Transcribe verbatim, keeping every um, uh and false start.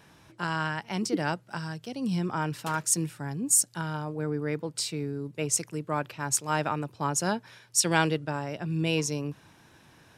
uh, ended up uh, getting him on Fox and Friends, uh, where we were able to basically broadcast live on the plaza, surrounded by amazing